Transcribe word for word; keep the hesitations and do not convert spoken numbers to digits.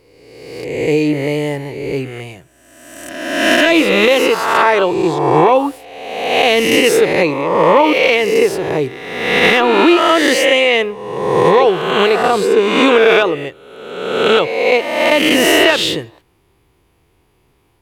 Amen, amen. This title is growth anticipated. Growth anticipated. Now we understand growth when it comes to human development. You know, at conception.